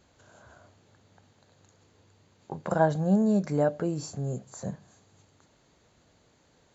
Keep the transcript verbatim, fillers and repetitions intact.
упражнения для поясницы